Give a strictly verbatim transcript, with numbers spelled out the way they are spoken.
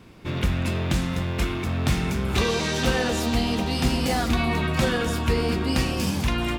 Hopeless, maybe I'm hopeless, baby.